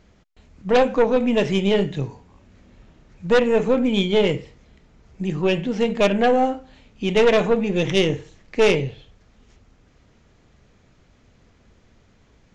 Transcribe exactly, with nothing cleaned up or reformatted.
Blanco fue mi nacimiento, verde fue mi niñez, mi juventud encarnada y negra fue mi vejez. ¿Qué es?